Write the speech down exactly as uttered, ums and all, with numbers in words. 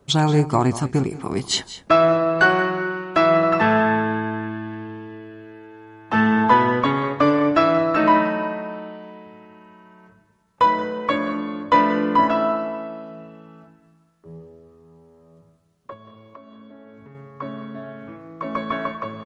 želi Gorica Pilipović.